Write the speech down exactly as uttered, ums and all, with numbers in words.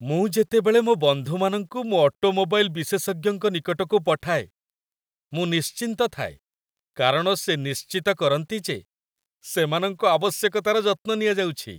ମୁଁ ଯେତେବେଳେ ମୋ ବନ୍ଧୁମାନଙ୍କୁ ମୋ ଅଟୋମୋବାଇଲ୍ ବିଶେଷଜ୍ଞଙ୍କ ନିକଟକୁ ପଠାଏ, ମୁଁ ନିଶ୍ଚିନ୍ତ ଥାଏ, କାରଣ ସେ ନିଶ୍ଚିତ କରନ୍ତି ଯେ ସେମାନଙ୍କ ଆବଶ୍ୟକତାର ଯତ୍ନ ନିଆଯାଉଛି।